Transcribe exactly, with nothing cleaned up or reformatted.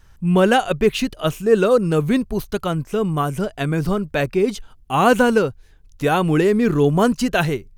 मला अपेक्षित असलेलं नवीन पुस्तकांचं माझं अमेझॉन पॅकेज आज आलं त्यामुळे मी रोमांचित आहे.